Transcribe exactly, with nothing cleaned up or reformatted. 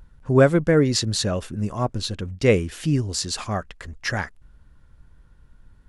Whoever buries himself in the opposite of day feels his heart contract.